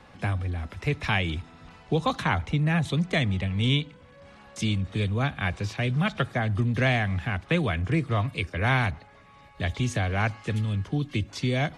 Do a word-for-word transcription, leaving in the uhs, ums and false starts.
ตามเวลาประเทศไทยหัวข้อข่าวที่น่าสนใจมีดังนี้จีนเตือนว่าอาจจะใช้มาตรการรุนแรงหากไต้หวันเรียกร้องเอกราชและที่สหรัฐจำนวนผู้ติดเชื้อ